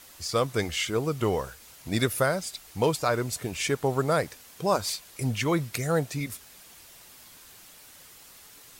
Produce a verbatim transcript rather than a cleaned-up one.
Something she'll adore. Need it fast? Most items can ship overnight. Plus, enjoy guaranteed...